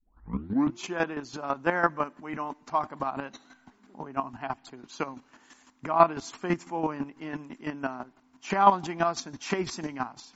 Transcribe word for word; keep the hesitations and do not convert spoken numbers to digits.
Woodshed is uh, there, but we don't talk about it. We don't have to. So God is faithful in in in uh, challenging us and chastening us.